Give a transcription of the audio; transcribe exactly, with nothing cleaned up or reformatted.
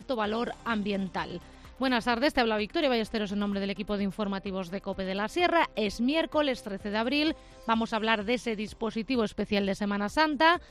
alto valor ambiental. Buenas tardes, te habla Victoria Ballesteros en nombre del equipo de informativos de COPE de la Sierra. Es miércoles trece de abril, vamos a hablar de ese dispositivo especial de Semana Santa,